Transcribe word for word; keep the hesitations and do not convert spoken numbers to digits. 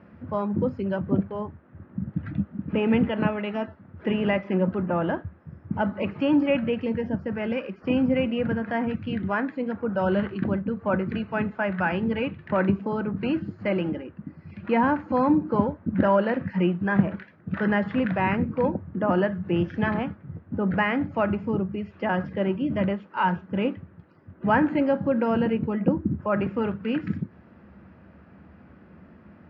Firm को Singapore को payment करना पड़ेगा थ्री लाख सिंगापुर डॉलर। अब एक्सचेंज रेट देख लेते हैं। सबसे पहले एक्सचेंज रेट ये बताता है कि one Singapore dollar equal to forty three point five buying rate, forty four rupees selling rate. यहाँ फर्म को डॉलर खरीदना है तो नेचुरली बैंक को डॉलर बेचना है, तो bank forty four rupees charge करेगी, that is ask rate. One Singapore dollar equal to forty four rupees